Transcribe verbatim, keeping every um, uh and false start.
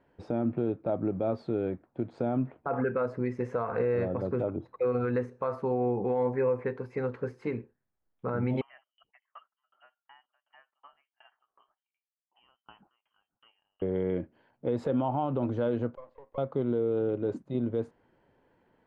Simple, table basse, euh, toute simple. Table basse, oui, c'est ça. Et La, parce la que je table. trouve que l'espace où, où on vit reflète aussi notre style. Ben, mini- Euh, et c'est marrant, donc je ne pense pas que le, le style vestimentaire